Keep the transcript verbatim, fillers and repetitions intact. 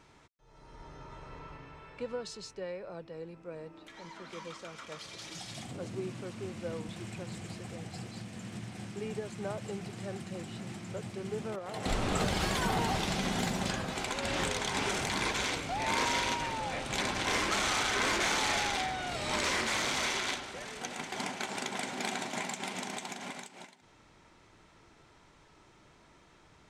Give us this day our daily bread, and forgive us our trespasses, as we forgive those who trespass against us. Lead us not into temptation, but deliver us.